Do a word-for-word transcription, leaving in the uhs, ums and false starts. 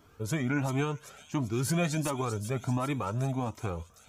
그래서 일을 하면 좀 느슨해진다고 하는데 그 말이 맞는 것 같아요.